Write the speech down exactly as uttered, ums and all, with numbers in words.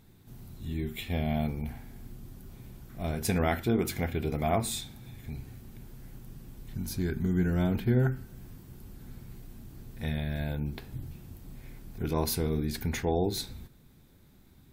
You can, uh, it's interactive, it's connected to the mouse. You can, you can see it moving around here. And there's also these controls